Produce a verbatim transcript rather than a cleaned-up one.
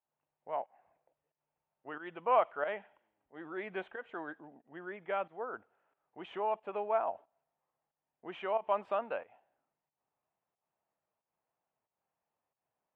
Well, we read the book, right? We read the scripture. We, we read God's word. We show up to the well. We show up on Sunday.